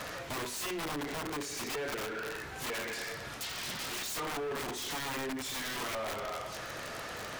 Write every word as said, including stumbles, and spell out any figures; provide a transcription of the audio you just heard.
You'll see when we put this together that some boards will strain into uh,